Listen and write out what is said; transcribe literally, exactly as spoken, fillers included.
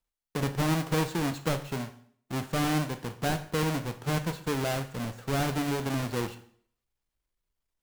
But upon closer inspection, we find that the backbone of a purposeful life and a thriving organization